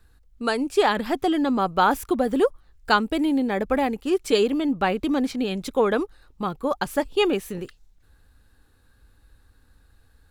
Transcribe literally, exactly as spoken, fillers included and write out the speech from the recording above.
మంచి అర్హతలున్న మా బాస్కు బదులు కంపెనీని నడపడానికి చైర్మన్ బయటి మనిషిని ఎంచుకోవడం మాకు అసహ్యమేసింది.